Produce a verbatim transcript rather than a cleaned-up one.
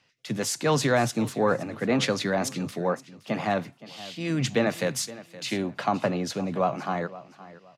to the skills you're asking for and the credentials you're asking for can have huge benefits to companies when they go out and hire.